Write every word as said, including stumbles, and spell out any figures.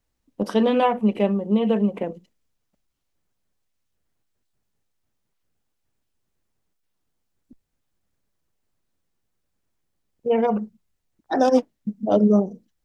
فتخلينا نعرف نكمل، نقدر نكمل. يا رب. انا وإنت ان شاء الله.